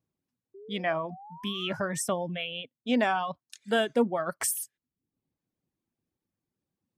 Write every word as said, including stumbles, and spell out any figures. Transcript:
you know, be her soulmate, you know, the the works.